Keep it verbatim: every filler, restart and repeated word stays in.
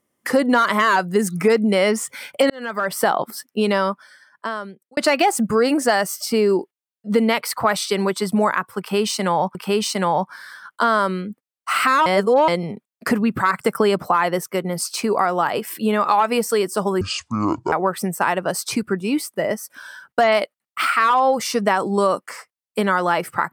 could not have this goodness in and of ourselves, you know, um, which I guess brings us to the next question, which is more applicational. applicational. Um, how and could we practically apply this goodness to our life? You know, obviously it's the Holy Spirit that works inside of us to produce this, but how should that look in our life practice?